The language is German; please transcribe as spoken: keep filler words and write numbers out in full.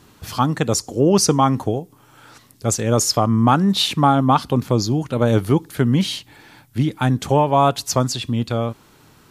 Franke das große Manko, dass er das zwar manchmal macht und versucht, aber er wirkt für mich wie ein Torwart zwanzig Meter